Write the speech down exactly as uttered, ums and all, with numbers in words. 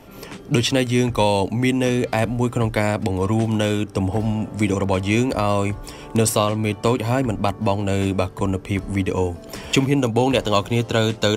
Đối với dương có mini app mùi con ca bằng room nơi tùm hôm video robot dương ơi nơi sau mình tối hai mình bật bóng nơi bà con phim video chúng hiên đồng bốn để từng ở kia tới tới